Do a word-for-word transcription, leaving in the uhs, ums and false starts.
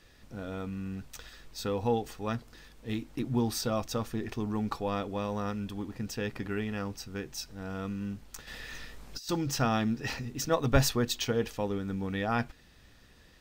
Um, so hopefully it, it will start off, it'll run quite well, and we, we can take a green out of it. Um, sometimes it's not the best way to trade following the money. I